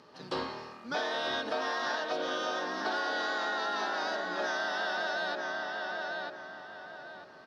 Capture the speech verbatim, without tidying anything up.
Manhattan.